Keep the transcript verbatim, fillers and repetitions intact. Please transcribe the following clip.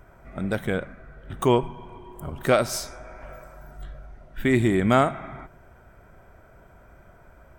عندك الكوب أو الكأس فيه ماء